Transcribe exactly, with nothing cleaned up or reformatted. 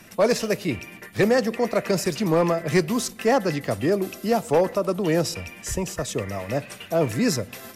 Olha essa daqui. Remédio contra câncer de mama, reduz queda de cabelo e a volta da doença. Sensacional, né? A Anvisa